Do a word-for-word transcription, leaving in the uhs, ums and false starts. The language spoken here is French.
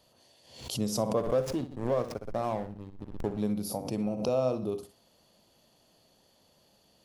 qui ne sont pas faciles, tu vois. Certains ont des problèmes de santé mentale, d'autres